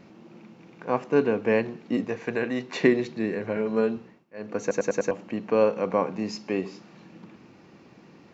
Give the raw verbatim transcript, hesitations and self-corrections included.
After the ban, it definitely changed the environment and perception of people about this space.